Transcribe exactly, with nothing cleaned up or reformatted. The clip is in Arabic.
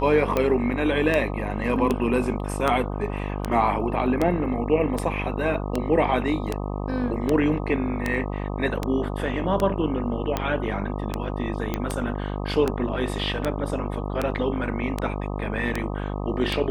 الوقاية خير من العلاج، يعني هي برضو لازم تساعد معها. وتعلمها ان موضوع المصحة ده امور عادية، امم امور يمكن ند... وتفهمها برضو ان الموضوع عادي. يعني انت دلوقتي زي مثلا شرب الايس، الشباب مثلا مفكرة تلاقيهم مرميين تحت الكباري وبيشربوا